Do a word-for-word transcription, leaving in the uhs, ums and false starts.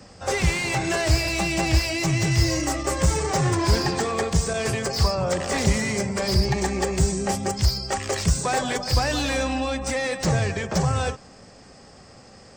पल पल मुझे तड़पा